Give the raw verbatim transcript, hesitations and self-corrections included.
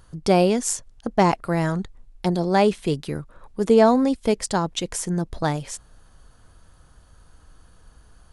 A dais, a background, and a lay figure were the only fixed objects in the place.